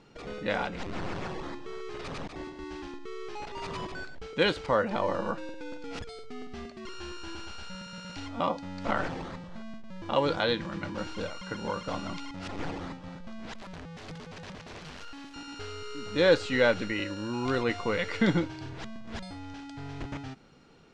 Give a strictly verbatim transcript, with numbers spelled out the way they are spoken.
Yeah. This part, however. Oh, alright. I was I didn't remember if that could work on them. This you have to be really quick.